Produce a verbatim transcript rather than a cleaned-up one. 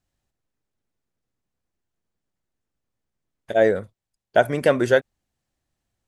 ايوه. تعرف مين كان بيشجع